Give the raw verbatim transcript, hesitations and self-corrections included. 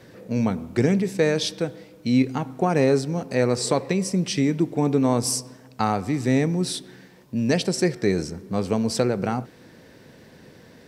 uma grande festa, e a Quaresma ela só tem sentido quando nós a vivemos nesta certeza. Nós vamos celebrar